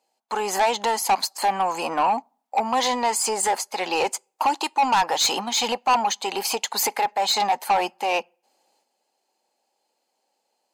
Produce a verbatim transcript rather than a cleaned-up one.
произвежда собствено вино. Омъжена си за австралиец. Кой ти помагаше? Имаше ли помощ или всичко се крепеше на твоите